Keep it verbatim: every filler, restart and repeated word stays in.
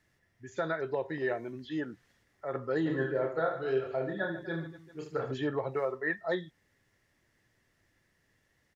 بسنه اضافيه، يعني من جيل أربعين اللي حاليا يتم يصبح بجيل واحد وأربعين، اي